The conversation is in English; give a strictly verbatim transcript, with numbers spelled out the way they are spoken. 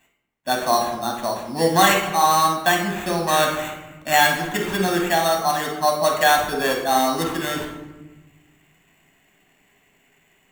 That's awesome, that's awesome. Well, Mike, um, thank you so much. And just give us another shout out on your podcast so that uh, listeners